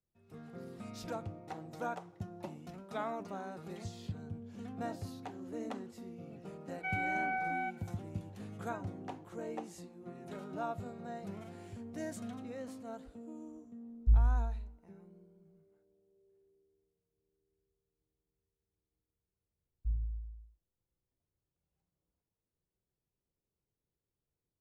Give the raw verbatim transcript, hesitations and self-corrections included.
Struck on rocky ground by vision, masculinity that can't be free, crowned crazy with a lover man. This is not who I am.